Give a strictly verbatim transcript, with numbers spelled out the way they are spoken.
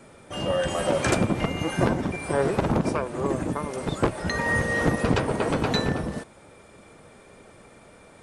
Sorry, my bad. Hey, it's like real in front of us.